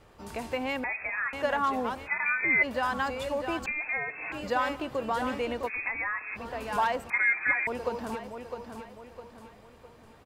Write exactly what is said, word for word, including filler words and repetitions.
कहते हैं मैं कर रहा हूँ जाना, छोटी जान की कुर्बानी देने को बाइस मुल्क को थमे मुल्क को थमे मुल्क को थमे